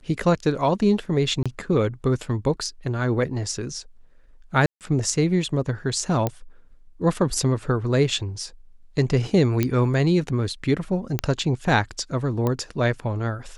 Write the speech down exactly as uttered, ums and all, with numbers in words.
He collected all the information he could, both from books and eyewitnesses, either from the Savior's mother herself or from some of her relations, and to him we owe many of the most beautiful and touching facts of our Lord's life on earth.